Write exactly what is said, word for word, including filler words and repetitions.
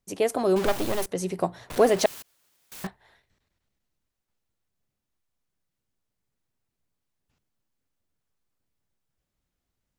Si quieres como de un platillo en específico, puedes echar.